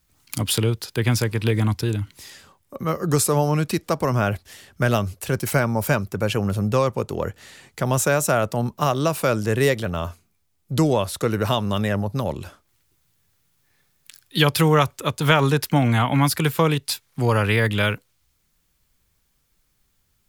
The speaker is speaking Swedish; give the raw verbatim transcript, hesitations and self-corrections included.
Absolut, det kan säkert ligga något i det. Gustav, om man nu tittar på de här mellan trettiofem och femtio personer som dör på ett år, kan man säga så här att om alla följde reglerna, då skulle vi hamna ner mot noll? Jag tror att, att väldigt många, om man skulle följt våra regler